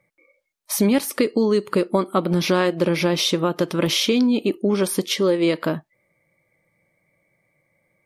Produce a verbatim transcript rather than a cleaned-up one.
С мерзкой улыбкой он обнажает дрожащего от отвращения и ужаса человека.